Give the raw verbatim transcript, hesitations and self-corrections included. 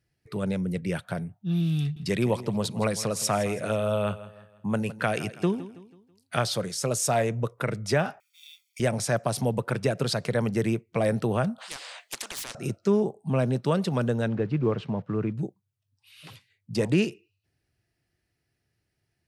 Tuhan yang menyediakan. Hmm. Jadi waktu mulai selesai uh, menikah itu, uh, sorry selesai bekerja, yang saya pas mau bekerja terus akhirnya menjadi pelayan Tuhan, itu di saat itu melayani Tuhan cuma dengan gaji dua ratus lima puluh ribu. Jadi